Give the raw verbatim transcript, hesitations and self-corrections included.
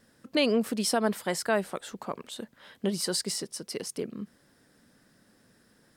fordi så er man friskere i folks hukommelse, når de så skal sætte sig til at stemme.